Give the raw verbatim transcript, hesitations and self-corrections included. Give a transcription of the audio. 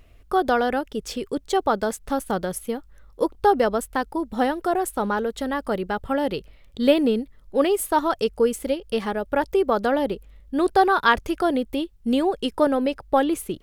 କ ଦଳର କିଛି ଉଚ୍ଚପଦସ୍ଥ ସଦସ୍ୟ ଉକ୍ତ ବ୍ୟବସ୍ଥାକୁ ଭୟଙ୍କର ସମାଲୋଚନା କରିବା ଫଳରେ ଲେନିନ୍ ଉଣେଇଶ ଶହ ଏକୋଇଶରେ ଏହାର ପ୍ରତିବଦଳରେ ନୂତନ ଆର୍ଥିକ ନୀତି ନିଉ ଇକୋନୋମିକ ପଲିସି